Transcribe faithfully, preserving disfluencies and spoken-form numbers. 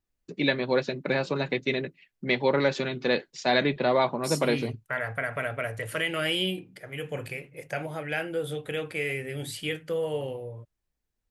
y las mejores empresas son las que tienen mejor relación entre salario y trabajo, ¿no te parece? Sí, para, para, para, para, te freno ahí, Camilo, porque estamos hablando, yo creo que de un cierto